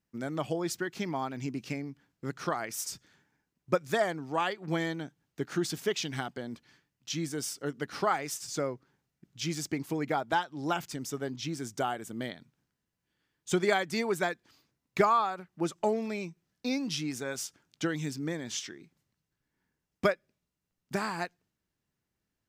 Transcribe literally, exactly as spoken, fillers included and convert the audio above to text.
And then the Holy Spirit came on and he became the Christ. But then right when the crucifixion happened, Jesus, or the Christ, so Jesus being fully God, that left him. So then Jesus died as a man. So the idea was that God was only in Jesus during his ministry. But that